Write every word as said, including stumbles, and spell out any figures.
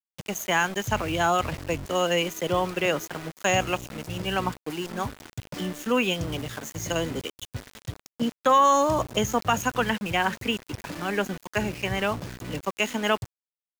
que se han desarrollado respecto de ser hombre o ser mujer, lo femenino y lo masculino, influyen en el ejercicio del derecho. Y todo eso pasa con las miradas críticas, ¿no? Los enfoques de género, el enfoque de género